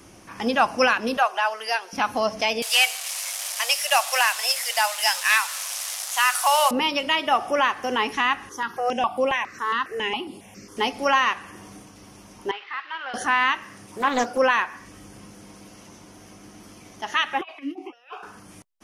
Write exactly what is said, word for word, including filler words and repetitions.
อันนี้ดอกกุหลาบนี่ดอกดาวเรืองชาโคใจเย็นๆอันนี้คือดอกกุหลาบอันนี้คือดาวเรืองอ้าวชาโคแม่อยากได้ดอกกุหลาบตัวไหนครับชาโคดอกกุหลาบครับไหนไหนกุหลาบไหนครับนั่นเหรอครับนั่นเหรอกุหลาบจะคาดไปให้เป็นลูกเหรอ